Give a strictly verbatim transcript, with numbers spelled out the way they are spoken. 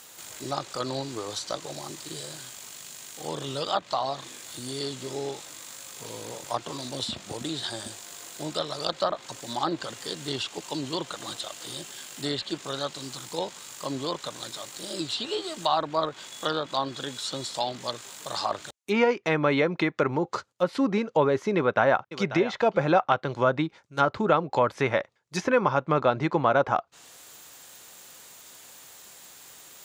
ना कानून व्यवस्था को मानती है और लगातार ये जो ऑटोनोमस बॉडीज़ हैं उनका लगातार अपमान करके देश को कमज़ोर करना चाहते हैं, देश की प्रजातंत्र को कमज़ोर करना चाहते हैं। इसीलिए ये बार बार प्रजातांत्रिक संस्थाओं पर प्रहार कर। ए आई एम आई एम के प्रमुख असुद्दीन ओवैसी ने बताया कि देश का पहला आतंकवादी नाथूराम गॉडसे है, जिसने महात्मा गांधी को मारा था।